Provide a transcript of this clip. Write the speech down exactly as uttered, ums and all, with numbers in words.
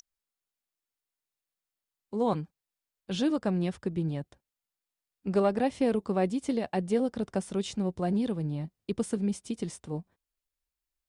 Лон, живо ко мне в кабинет. Голография руководителя отдела краткосрочного планирования и по совместительству